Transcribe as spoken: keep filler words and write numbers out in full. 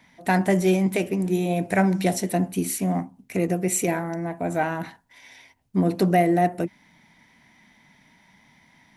tanta gente, quindi però mi piace tantissimo, credo che sia una cosa molto bella e poi